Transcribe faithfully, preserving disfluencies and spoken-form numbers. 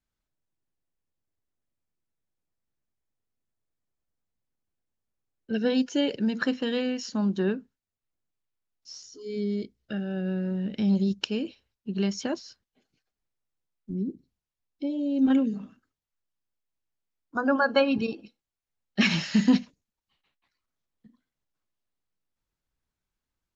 La vérité, mes préférés sont deux. C'est euh, Enrique Iglesias, oui, et Maluma. Maluma Baby.